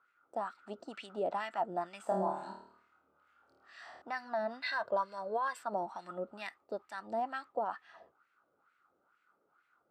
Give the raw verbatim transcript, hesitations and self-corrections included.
จากวิกิพีเดียได้แบบนั้นในสมองดังนั้นหากเรามองว่าสมองของมนุษย์เนี่ยจดจำได้มากกว่า